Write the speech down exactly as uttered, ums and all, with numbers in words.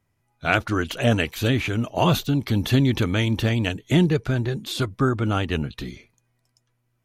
After its annexation, Austin continued to maintain an independent suburban identity.